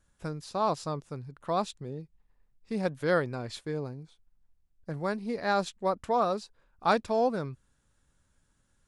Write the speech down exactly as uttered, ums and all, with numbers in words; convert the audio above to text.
then saw something had crossed me, he had very nice feelings, and when he asked what 'twas, I told him.